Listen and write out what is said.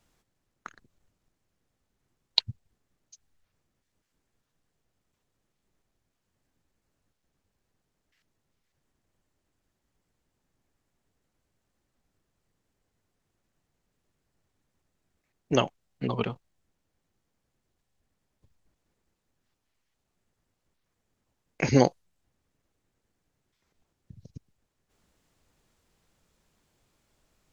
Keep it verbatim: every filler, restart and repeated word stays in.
No, no creo. No,